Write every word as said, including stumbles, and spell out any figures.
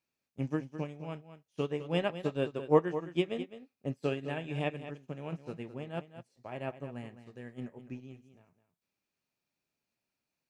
in verse twenty-one. So they went up, so the, the orders were given, and so now you have in verse twenty-one, so they went up and spied out the land. So they're in obedience now.